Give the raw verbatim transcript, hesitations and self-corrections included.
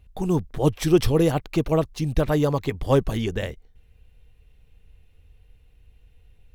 কোনো বজ্রঝড়ে আটকে পড়ার চিন্তাটাই আমাকে ভয় পাইয়ে দেয়।